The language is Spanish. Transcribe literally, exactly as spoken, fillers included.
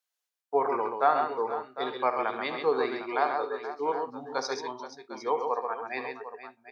Por lo tanto, el Parlamento de Irlanda del Sur nunca se constituyó formalmente.